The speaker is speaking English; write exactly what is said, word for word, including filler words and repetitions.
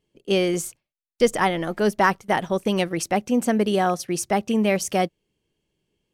is just, I don't know, goes back to that whole thing of respecting somebody else, respecting their schedule.